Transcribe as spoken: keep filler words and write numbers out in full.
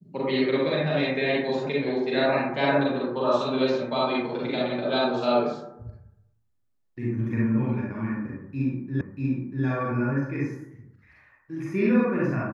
Porque yo creo que honestamente hay cosas que me gustaría arrancarme del corazón de vez en cuando, hipotéticamente hablando, ¿sabes? Sí, te entiendo completamente. Y la verdad es que s- sí lo he pensado,